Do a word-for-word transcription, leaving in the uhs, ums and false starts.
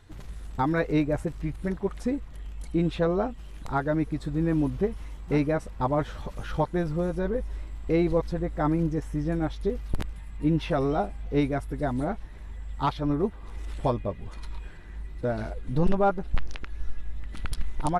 আমরা এই গাছের ট্রিটমেন্ট করছি। ইনশাল্লাহ আগামী কিছুদিনের মধ্যে এই গাছ আবার সতেজ হয়ে যাবে। এই বছরে কামিং যে সিজন আসছে, ইনশাল্লাহ এই গাছ থেকে আমরা আশানুরূপ ফল পাবো। তা ধন্যবাদ। আমার